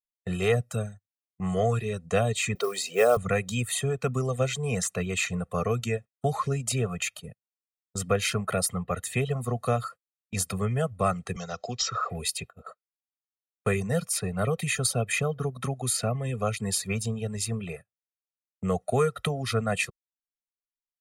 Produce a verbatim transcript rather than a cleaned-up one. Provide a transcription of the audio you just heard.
Лето, море, дачи, друзья, враги — все это было важнее стоящей на пороге пухлой девочки с большим красным портфелем в руках и с двумя бантами на куцых хвостиках. По инерции народ еще сообщал друг другу самые важные сведения на земле, но кое-кто уже начал